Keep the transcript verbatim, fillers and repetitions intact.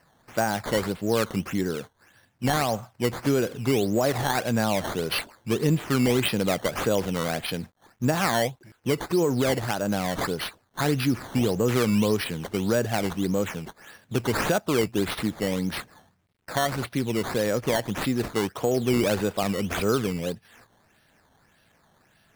back as if we're a computer. Now, let's do, it, do a white hat analysis, the information about that sales interaction. Now, let's do a red hat analysis. How did you feel? Those are emotions. The red hat is the emotions. But to separate those two things causes people to say, okay, I can see this very coldly as if I'm observing it.